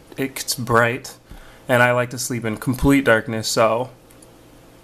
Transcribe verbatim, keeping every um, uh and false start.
it's bright, and I like to sleep in complete darkness, so